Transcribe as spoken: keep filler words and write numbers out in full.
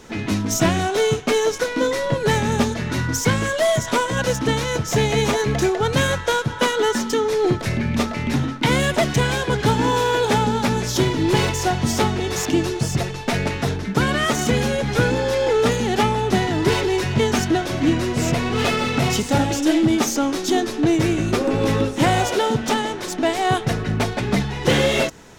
Sally is the moon now. Sally's heart is dancing to another fella's tune. Every time I call her, she makes up some excuse. But I see through it all, there really is no use. She talks to me so gently, has no time to spare.